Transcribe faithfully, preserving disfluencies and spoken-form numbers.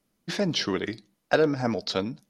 Eventually, Adam Hamilton